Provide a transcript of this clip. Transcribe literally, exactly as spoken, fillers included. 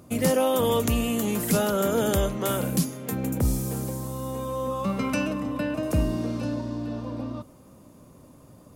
دیده را میفهمد.